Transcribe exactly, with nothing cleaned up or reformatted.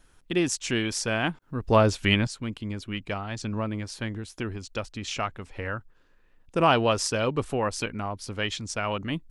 "It is true, sir," replies Venus, winking his weak eyes and running his fingers through his dusty shock of hair, "that I was so before a certain observation soured me.